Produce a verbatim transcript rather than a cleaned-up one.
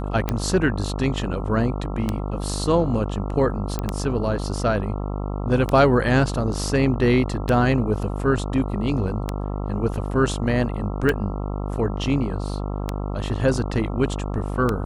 I consider distinction of rank to be of so much importance in civilized society that if I were asked on the same day to dine with the first Duke in England and with the first man in Britain for genius, I should hesitate which to prefer.